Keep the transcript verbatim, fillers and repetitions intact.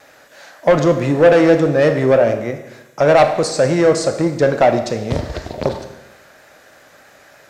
और जो व्यूअर है या जो नए व्यूअर आएंगे, अगर आपको सही और सटीक जानकारी चाहिए तो